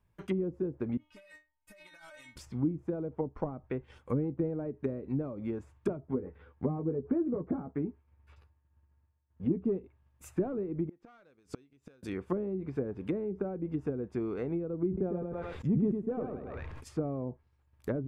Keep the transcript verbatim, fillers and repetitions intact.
in your system. You can't take it out and resell it for profit or anything like that. No, you're stuck with it. While with a physical copy, you can sell it if you get tired of it. So you can sell it to your friends, you can sell it to GameStop, you can sell it to any other retailer, you can sell it. So that's